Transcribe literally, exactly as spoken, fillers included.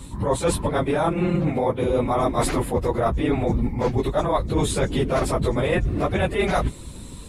Proses pengambilan mode malam astrofotografi membutuhkan waktu sekitar satu menit, tapi nanti nggak